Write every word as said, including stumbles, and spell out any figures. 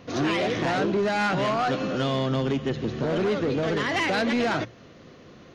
Cándida. No, no, no grites que está. No grites, no grites. Cándida.